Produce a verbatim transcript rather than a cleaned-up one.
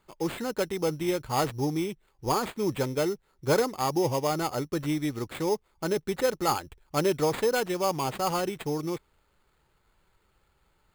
ઉષ્ણકટિબંધીય ઘાસભૂમિ, વાંસનું જંગલ, ગરમ આબોહવાના અલ્પજીવી વૃક્ષો અને પિચર પ્લાન્ટ અને ડ્રોસેરા જેવા માંસાહારી છોડનો